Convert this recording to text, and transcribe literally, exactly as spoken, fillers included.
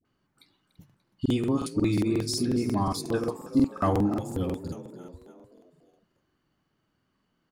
He was previously Master of the Crown of Yoga.